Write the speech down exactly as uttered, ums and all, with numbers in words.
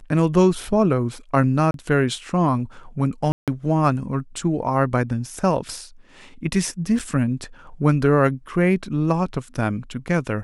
and although swallows are not very strong when only one or two are by themselves, it is different when there are a great lot of them together.